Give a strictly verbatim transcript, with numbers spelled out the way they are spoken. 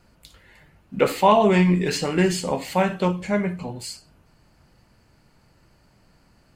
The following is a list of phytochemicals.